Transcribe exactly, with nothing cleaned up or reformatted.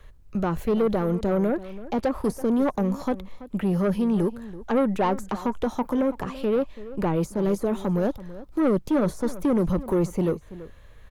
Buffalo ডাউনটাউনৰ এটা শোচনীয় অংশত গৃহহীন লোক আৰু ড্ৰাগছ আসক্তসকলৰ কাষেৰে গাড়ী চলাই যোৱাৰ সময়ত মই অতি অস্বস্তি অনুভৱ কৰিছিলোঁ।